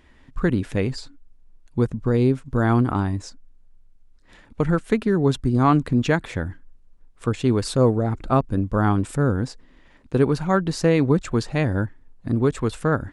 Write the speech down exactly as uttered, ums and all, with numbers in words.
pretty face, with brave brown eyes. But her figure was beyond conjecture, for she was so wrapped up in brown furs that it was hard to say which was hair and which was fur.